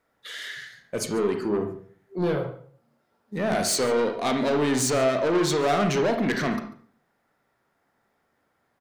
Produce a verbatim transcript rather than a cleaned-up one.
That's really cool. Yeah. Yeah, so I'm always uh, always around. You're welcome to come